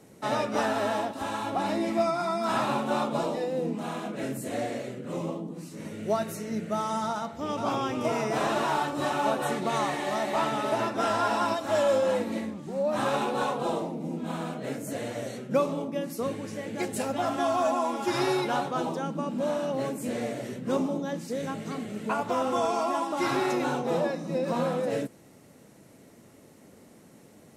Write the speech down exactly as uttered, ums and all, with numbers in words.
Watiba pabanye, watiba pabanye, no mugen so busega tabamongi, la banja bamongi, no mungal sela kambi abamongi.